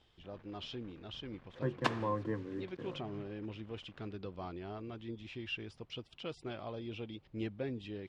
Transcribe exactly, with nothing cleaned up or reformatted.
naszymi, naszymi postaciami. Nie wykluczam możliwości kandydowania. Na dzień dzisiejszy jest to przedwczesne, ale jeżeli nie będzie